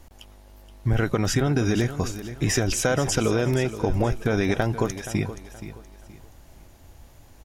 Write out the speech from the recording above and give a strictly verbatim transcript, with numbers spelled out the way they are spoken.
Me reconocieron desde lejos, y se alzaron saludándome con muestra de gran cortesía.